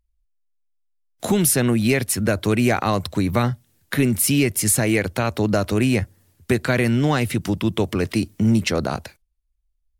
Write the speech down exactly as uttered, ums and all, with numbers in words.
Cum să nu ierți datoria altcuiva când ție ți s-a iertat o datorie pe care nu ai fi putut-o plăti niciodată?